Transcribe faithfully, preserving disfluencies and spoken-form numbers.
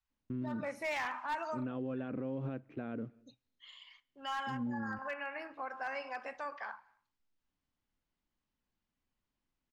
Lo que sea, algo. Una bola roja, claro. Nada, mm. nada, bueno, no importa, venga, te toca.